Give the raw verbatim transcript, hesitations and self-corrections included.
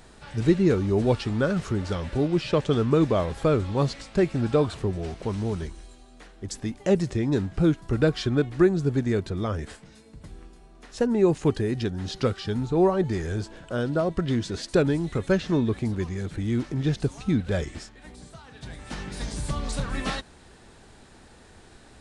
The video you're watching now, for example, was shot on a mobile phone whilst taking the dogs for a walk one morning. It's the editing and post-production that brings the video to life. Send me your footage and instructions or ideas and I'll produce a stunning, professional-looking video for you in just a few days.